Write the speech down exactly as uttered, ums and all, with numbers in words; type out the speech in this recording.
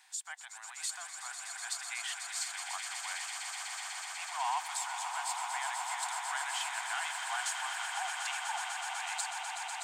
Suspected released them, but the investigation is still underway. Meanwhile, officers arrested a man accused of brandishing a knife last month at Home Depot employees.